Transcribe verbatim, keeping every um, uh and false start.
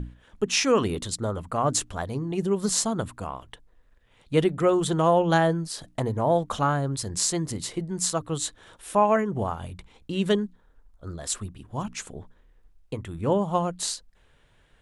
But surely it is none of God's planning, neither of the Son of God. Yet it grows in all lands and in all climes, and sends its hidden suckers far and wide, even, unless we be watchful, into your hearts